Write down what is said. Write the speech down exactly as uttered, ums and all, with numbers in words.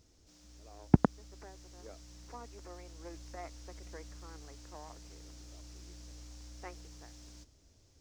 Hello. Mister President. Yeah. While you were en route back, Secretary Conley called you. Thank you, sir.